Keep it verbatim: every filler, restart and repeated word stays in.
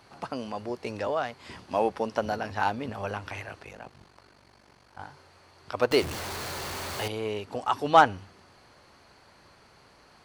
pang mabuting gawa, eh, mapupunta na lang sa amin na walang kahirap-hirap. Ha? Kapatid, eh, kung ako man,